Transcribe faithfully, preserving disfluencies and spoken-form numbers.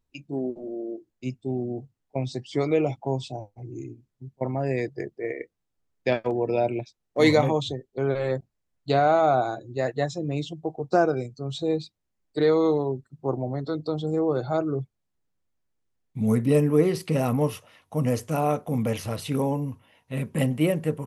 y tu, y tu concepción de las cosas y tu forma de, de, de- de abordarlas. Oiga, Correcto. José, eh, ya, ya, ya se me hizo un poco tarde, entonces creo que por momento entonces debo dejarlo. Muy bien, Luis, quedamos con esta conversación eh, pendiente.